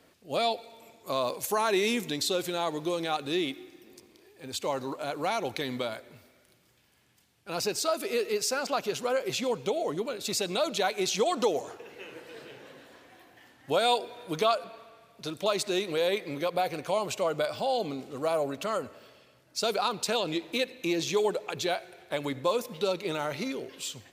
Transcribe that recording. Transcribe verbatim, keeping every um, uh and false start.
Well, uh, Friday evening, Sophie and I were going out to eat, and it started, that rattle came back. And I said, Sophie, it, it sounds like it's right, it's your door. She said, no, Jack, it's your door. Well, we got to the place to eat, and we ate, and we got back in the car, and we started back home, and the rattle returned. Sophie, I'm telling you, it is your door, Jack. And we both dug in our heels.